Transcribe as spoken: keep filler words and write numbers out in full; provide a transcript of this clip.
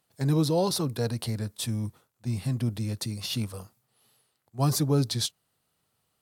and it was also dedicated to the Hindu deity Shiva. Once it was just